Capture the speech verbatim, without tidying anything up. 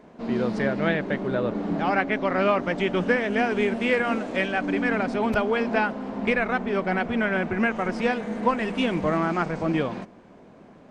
O sea, no es especulador. Ahora, qué corredor, Pechito. Ustedes le advirtieron en la primera o la segunda vuelta que era rápido Canapino en el primer parcial. Con el tiempo nada más respondió.